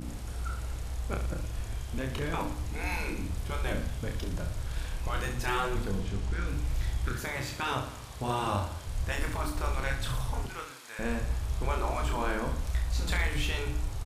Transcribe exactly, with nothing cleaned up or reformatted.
맥혀요? 음, 좋네요. 맥힌다. 골든짠 오셨고요. 육상현 씨가 와, 데이비드 포스터 노래 처음 들었는데 정말 너무 좋아요. 신청해주신